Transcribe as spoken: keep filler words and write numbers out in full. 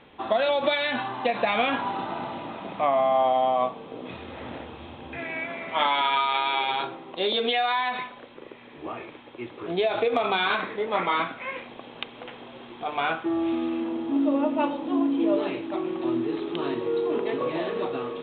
có đi một bên chặt chạm á ờ à nhiều nhiều nhiều à nhiều phía mà mà phía mà mà mà mà